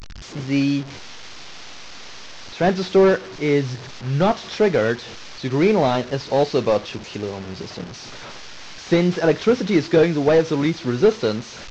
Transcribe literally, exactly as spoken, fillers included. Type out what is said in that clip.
the transistor is not triggered, the green line is also about two kilo ohm resistance. Since electricity is going the way of the least resistance,